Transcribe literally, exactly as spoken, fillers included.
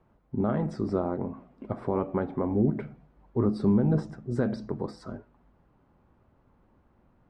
Nein zu sagen erfordert manchmal Mut oder zumindest Selbstbewusstsein.